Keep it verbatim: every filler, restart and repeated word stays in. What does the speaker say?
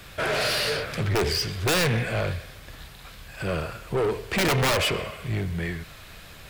Because then, uh, uh, well, Peter Marshall, you may